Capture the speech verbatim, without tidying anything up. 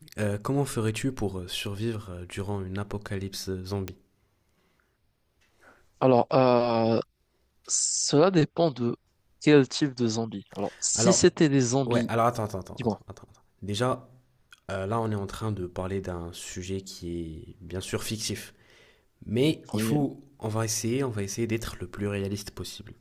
Euh, comment ferais-tu pour euh, survivre euh, durant une apocalypse euh, zombie? Alors, euh, cela dépend de quel type de zombie. Alors, si Alors, c'était des ouais, zombies, alors attends, attends, attends, attends, dis-moi. attends, attends. Déjà, euh, là, on est en train de parler d'un sujet qui est bien sûr fictif. Mais il Oui, faut, on va essayer, on va essayer d'être le plus réaliste possible.